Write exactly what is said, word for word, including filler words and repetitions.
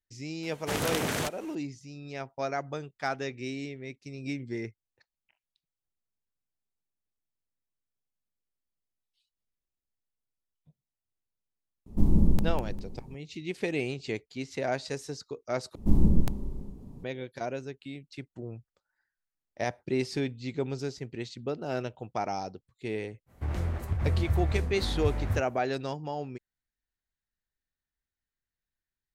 Luizinha, falando aí, fora Luizinha, fora a bancada gamer que ninguém vê. Não, é totalmente diferente. Aqui você acha essas co- as co- mega caras aqui, tipo, é preço, digamos assim, preço de banana comparado, porque aqui qualquer pessoa que trabalha normalmente